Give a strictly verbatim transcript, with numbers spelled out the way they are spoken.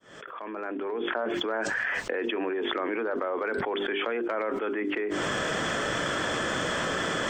کاملا درست هست و جمهوری اسلامی رو در برابر پرسش‌های قرار داده که